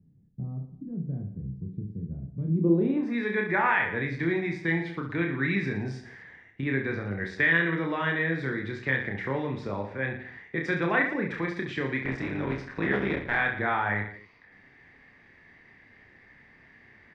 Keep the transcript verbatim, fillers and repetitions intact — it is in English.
Uh, he does bad things, let's just say that. But he believes he's a good guy, that he's doing these things for good reasons. He either doesn't understand where the line is or he just can't control himself. And it's a delightfully twisted show because even though he's clearly a bad guy,